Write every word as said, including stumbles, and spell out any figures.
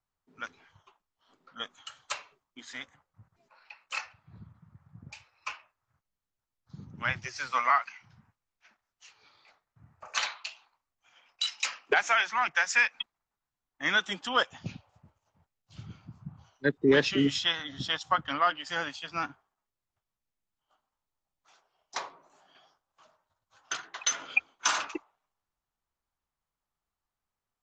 Look, look, you see? Right, this is the lock. That's how it's locked, that's it. Ain't nothing to it. That's the Make sure your shit, your shit's fucking locked. You see how this shit's not?